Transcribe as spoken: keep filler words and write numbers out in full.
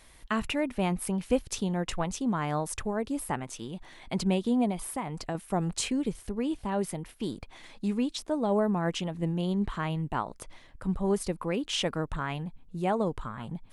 After advancing fifteen or twenty miles toward Yosemite and making an ascent of from two to three thousand feet, you reach the lower margin of the main pine belt, composed of great sugar pine, yellow pine,